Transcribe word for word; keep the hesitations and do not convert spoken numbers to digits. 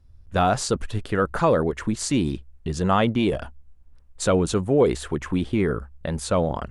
Thus, a particular color which we see is an idea. So is a voice which we hear, and so on.